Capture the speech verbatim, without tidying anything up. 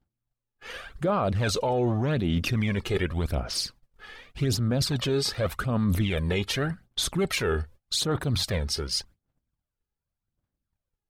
God has already communicated with us. His messages have come via nature, Scripture, circumstances.